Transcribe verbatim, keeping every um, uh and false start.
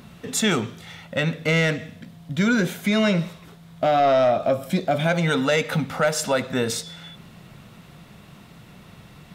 too. And, and due to the feeling uh, of, of having your leg compressed like this,